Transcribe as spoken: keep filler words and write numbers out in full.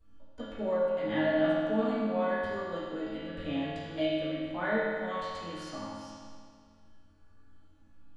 the pork and add enough boiling water to the liquid in the pan to make the required quantity of sauce.